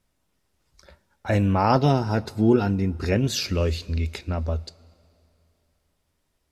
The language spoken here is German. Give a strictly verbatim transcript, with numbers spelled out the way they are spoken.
Ein Marder hat wohl an den Bremsschläuchen geknabbert.